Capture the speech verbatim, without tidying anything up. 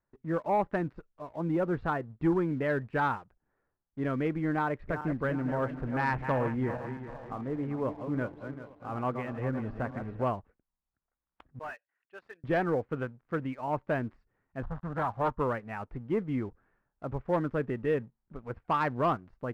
your offense uh, on the other side doing their job. You know, maybe you're not expecting Brandon Morris to mash all year. Uh, maybe he will. Who knows? I mean, I'll get into him in a second as well. But just in general, for the for the offense, and especially without Harper right now, to give you a performance like they did with, with five runs, like